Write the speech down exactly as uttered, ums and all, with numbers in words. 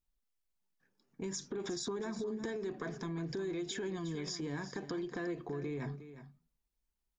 Es profesora adjunta del Departamento de Derecho de la Universidad Católica de Corea.